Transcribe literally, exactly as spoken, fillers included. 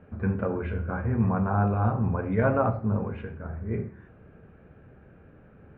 अत्यंत आवश्यक आहे. मनाला मर्यादा असणं आवश्यक आहे.